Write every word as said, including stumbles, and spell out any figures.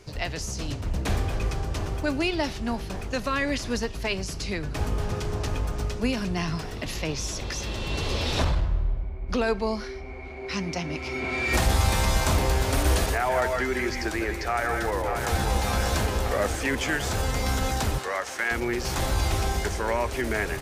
ever seen. When we left Norfolk, the virus was at phase two. We are now at phase six. Global pandemic. Now our duty is to the entire world. For our futures, for our families, and for all humanity.